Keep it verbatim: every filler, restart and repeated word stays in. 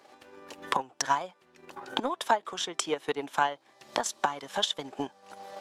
Punkt drei. Notfallkuscheltier für den Fall, dass beide verschwinden.